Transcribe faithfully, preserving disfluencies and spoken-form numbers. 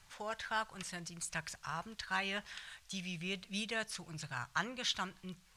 Vortrag unserer Dienstagsabendreihe, die wir wieder zu unserer angestammten